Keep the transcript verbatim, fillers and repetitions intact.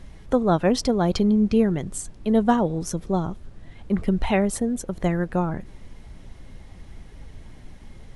The lovers delight in endearments, in avowals of love, in comparisons of their regard.